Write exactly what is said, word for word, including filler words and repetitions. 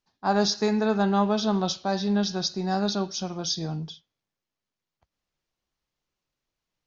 Ha d'estendre de noves en les pàgines destinades a observacions.